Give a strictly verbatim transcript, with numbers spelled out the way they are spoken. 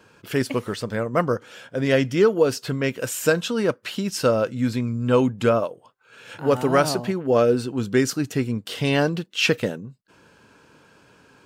Facebook or something, I don't remember. And the idea was to make essentially a pizza using no dough. What oh. the recipe was, was basically taking canned chicken,